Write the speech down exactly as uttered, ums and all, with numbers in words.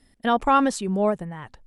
And I'll promise you more than that.